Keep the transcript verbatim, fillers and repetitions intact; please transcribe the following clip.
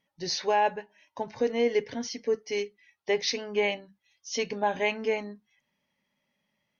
de Souabe comprenait les principautés d'Echingen, Sigmaringen,